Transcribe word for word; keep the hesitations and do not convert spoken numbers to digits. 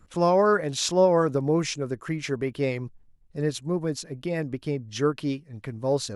Slower and slower the motion of the creature became, and its movements again became jerky and convulsive.